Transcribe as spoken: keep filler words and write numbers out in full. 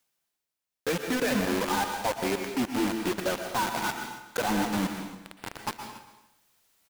Rydw yw'r enw ar oddi'r i bwysig fel para, grawn